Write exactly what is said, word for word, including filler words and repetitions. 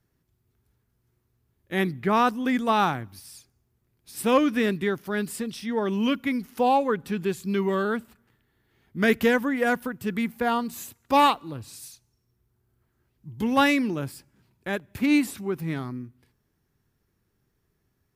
and godly lives. So then, dear friends, since you are looking forward to this new earth, make every effort to be found spotless, blameless, at peace with Him,